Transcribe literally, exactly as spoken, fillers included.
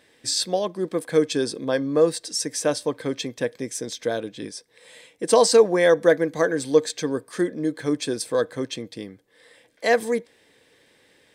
Small group of coaches, my most successful coaching techniques and strategies. It's also where Bregman Partners looks to recruit new coaches for our coaching team. Every